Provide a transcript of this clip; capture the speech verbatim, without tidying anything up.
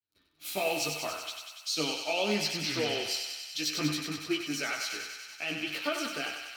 falls apart. So all his controls just come to complete disaster. And because of that,